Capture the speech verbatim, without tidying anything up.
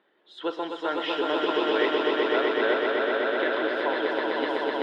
soixante-cinq chemin de Broadway, vingt-neuf, quatre cent soixante-dix.